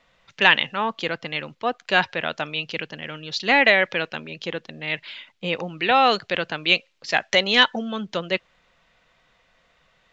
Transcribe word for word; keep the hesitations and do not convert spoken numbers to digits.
planes, ¿no? Quiero tener un podcast, pero también quiero tener un newsletter, pero también quiero tener eh, un blog, pero también, o sea, tenía un montón de